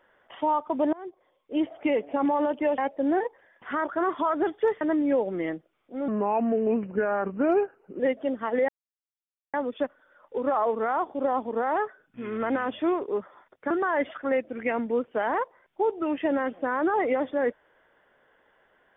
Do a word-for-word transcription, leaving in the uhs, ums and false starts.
Ittifoqi bilan eski Kamolot yoshini farqini hozircha bilim yo'q men. Nomi o'zgardi, lekin hali ham o'sha ura ura, hura hura mana shu nima ish qilib turgan bo'lsa, xuddi o'sha narsani yoshlar